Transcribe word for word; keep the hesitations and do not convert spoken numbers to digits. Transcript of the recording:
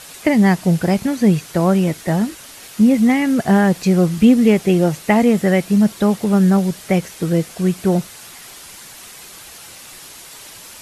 страна. Конкретно за историята, ние знаем, а, че в Библията и в Стария Завет има толкова много текстове, които